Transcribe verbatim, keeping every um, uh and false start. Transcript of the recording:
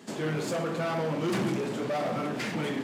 During the summertime on the move, it gets to about one hundred twenty